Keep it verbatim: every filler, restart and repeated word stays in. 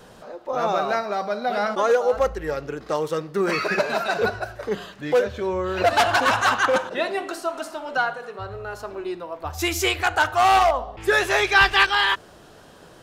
Laban lang, laban lang ha. Kaya ko pa, three hundred thousand to eh. Di ka sure. Yan yung gustong-gusto mo dati, di ba? Nung nasa Molino ka pa. Sisikat ako! Sisikat ako!